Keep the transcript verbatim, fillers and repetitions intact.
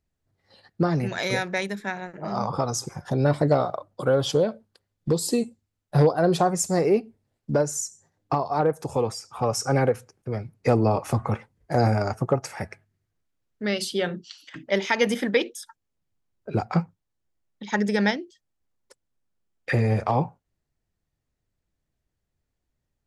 ما م- علينا. هي بعيدة فعلا اه. اه خلاص، خلينا حاجة قريبة شوية. بصي، هو انا مش عارف اسمها ايه، بس اه عرفته. خلاص خلاص انا عرفت تمام. يلا فكر. آه فكرت في حاجة. ماشي يلا. الحاجة دي في البيت؟ لا. الحاجة دي جماد؟ اه. آه.